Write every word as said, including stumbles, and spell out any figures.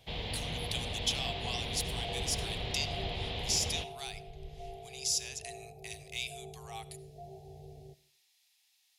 could have done the job while he was prime minister and didn't, he's still right when he says, and, and Ehud Barak